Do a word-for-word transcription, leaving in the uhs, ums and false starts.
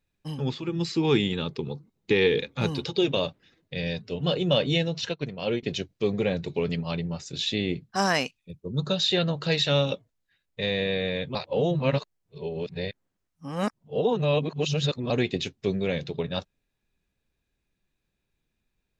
うん、なんかそれもすごいいいなと思って、あと、うん。例えば、えっと、まあ、今、家の近くにも歩いてじゅっぷんぐらいのところにもありますし、はい。えっと、昔、あの、会社、えー、まあ、大村で、うん、大縄部越しの近くも歩いてじゅっぷんぐらいのところにあっ